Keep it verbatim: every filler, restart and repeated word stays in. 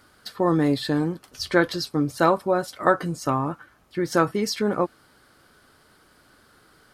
This formation stretches from southwest Arkansas through southeastern Oklahoma.